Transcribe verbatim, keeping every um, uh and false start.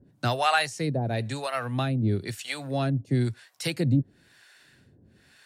Now, while I say that, I do want to remind you, if you want to take a deep